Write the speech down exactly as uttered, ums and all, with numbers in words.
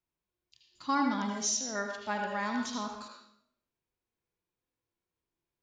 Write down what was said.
Carmine is served by the Round Top